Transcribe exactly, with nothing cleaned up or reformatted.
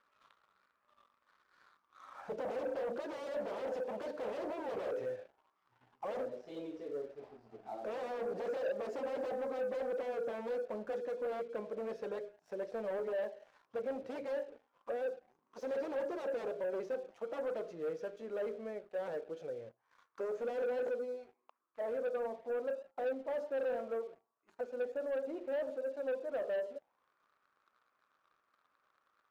तो हम पंकज और बाहर से पंकज कहाँ घूम गए थे और नीचे गए थे जैसे वैसे मैं आप लोग को एक बार बताना चाहूंगा, पंकज का कोई एक कंपनी में सिलेक्ट सिलेक्शन हो गया है, लेकिन ठीक है सिलेक्शन होते रहते हैं पंकज, ये सब छोटा मोटा चीज है, ये सब चीज लाइफ में क्या है, कुछ नहीं है। तो फिलहाल गाइस अभी क्या ही बताऊँ आपको, मतलब टाइम पास कर रहे हैं हम लोग, इसका सिलेक्शन हुआ ठीक है, सिलेक्शन होते रहता है इसमें।